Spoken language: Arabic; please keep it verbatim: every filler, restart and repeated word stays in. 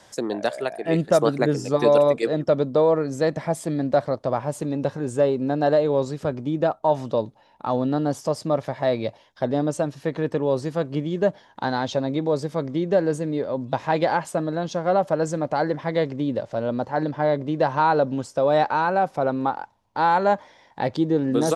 تحسن من دخلك اللي انت يسمح بت- لك انك تقدر بالظبط، تجيب. انت بتدور ازاي تحسن من دخلك. طب هحسن من دخلي ازاي؟ ان انا الاقي وظيفة جديدة افضل، او ان انا استثمر في حاجة. خلينا مثلا في فكرة الوظيفة الجديدة، انا عشان اجيب وظيفة جديدة لازم يبقى بحاجة احسن من اللي انا شغالها، فلازم اتعلم حاجة جديدة. فلما اتعلم حاجة جديدة هعلى بمستواي اعلى، فلما اعلى اكيد الناس